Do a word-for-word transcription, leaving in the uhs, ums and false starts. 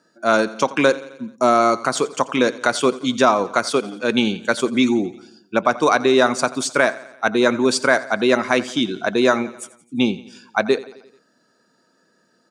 uh, coklat, uh, kasut coklat, kasut hijau, kasut uh, ni, kasut biru. Lepas tu ada yang satu strap, ada yang dua strap, ada yang high heel, ada yang ni, ada